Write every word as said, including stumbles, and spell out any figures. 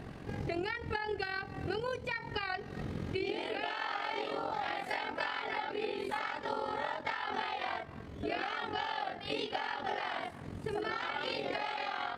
dengan bangga mengucapkan Dirgahayu S M K Negeri satu Retamayat yang ke tiga belas. Semakin jaya,